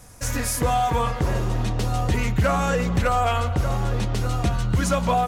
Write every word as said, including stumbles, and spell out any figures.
Слава, игра, игра, вы забавны.